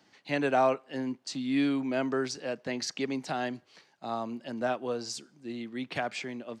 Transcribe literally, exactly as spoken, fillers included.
handed out into you members at Thanksgiving time, um, and that was the recapturing of